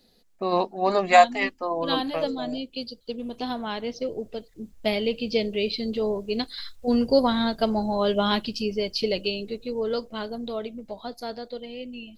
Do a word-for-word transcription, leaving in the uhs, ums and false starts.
तो वो लोग जाते पुराने हैं तो वो लोग पुराने थोड़ा सा। जमाने के जितने भी मतलब हमारे से ऊपर पहले की जनरेशन जो होगी ना, उनको वहां का माहौल वहां की चीजें अच्छी लगेंगी, क्योंकि वो लोग भागम दौड़ी में बहुत ज्यादा तो रहे नहीं है।